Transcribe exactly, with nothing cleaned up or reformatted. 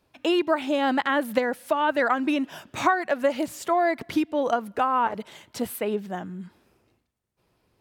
Abraham as their father, on being part of the historic people of God to save them.